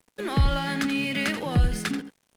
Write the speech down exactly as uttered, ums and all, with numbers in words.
All I needed was